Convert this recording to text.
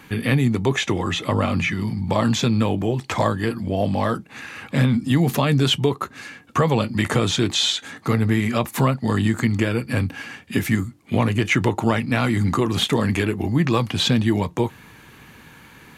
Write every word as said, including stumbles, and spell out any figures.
in any of the bookstores around you, Barnes and Noble, Target, Walmart, and you will find this book prevalent because it's going to be up front where you can get it. And if you want to get your book right now, you can go to the store and get it. Well, we'd love to send you a book.